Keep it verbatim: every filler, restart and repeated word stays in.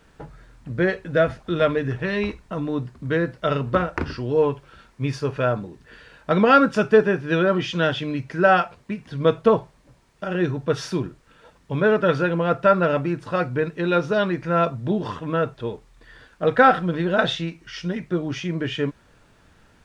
בדף למד-ה' עמוד ב', ארבע שורות מסוף העמוד. הגמרא מצטטת את דברי המשנה שאם נתלה פטמתו הרי הוא פסול. אומרת על זה הגמרא, תנא רבי יצחק בן אלעזר נתלה בוכנתו. על כך מביא רש"י שני פירושים בשם